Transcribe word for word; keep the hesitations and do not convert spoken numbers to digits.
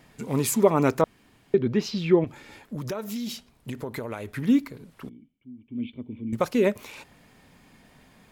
On est souvent en attente de décision ou d'avis du procureur de la République, tout, tout, tout magistrat confondu du parquet, hein,